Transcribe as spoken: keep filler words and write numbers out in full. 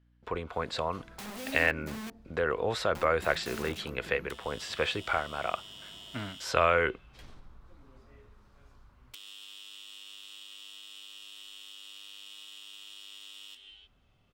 putting points on, and they're also both actually leaking a fair bit of points, especially Parramatta. Mm. So